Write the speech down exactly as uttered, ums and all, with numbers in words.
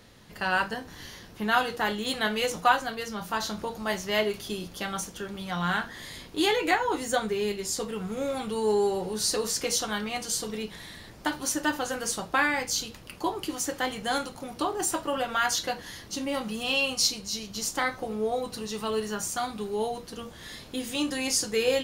Afinal, ele tá ali na mesma, quase na mesma faixa, um pouco mais velho que, que a nossa turminha lá. E é legal a visão dele sobre o mundo, os seus questionamentos sobre tá, você tá fazendo a sua parte, como que você tá lidando com toda essa problemática de meio ambiente, de, de estar com o outro, de valorização do outro, e vindo isso dele.